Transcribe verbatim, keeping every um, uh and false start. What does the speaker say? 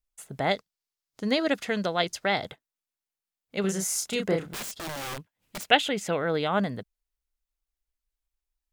That's the bet. Then they would have turned the lights red. It was a stupid, risky move, especially so early on in the